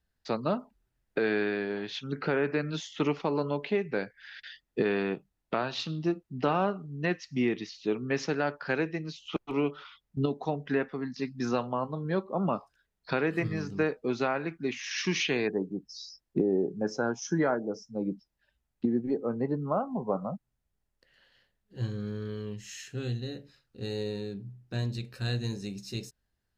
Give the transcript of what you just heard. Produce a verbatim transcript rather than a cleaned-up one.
sana. Ee, şimdi Karadeniz turu falan okey de ee, ben şimdi daha net bir yer istiyorum. Mesela Karadeniz turunu komple yapabilecek bir zamanım yok ama Hmm. Karadeniz'de özellikle şu şehre git, ee, mesela şu yaylasına git gibi bir önerin var mı bana? Ee, şöyle e, bence Karadeniz'e gideceksin.